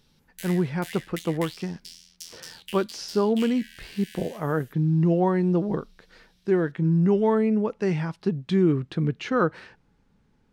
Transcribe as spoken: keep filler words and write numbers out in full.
and we have to put the work in. But so many people are ignoring the work. They're ignoring what they have to do to mature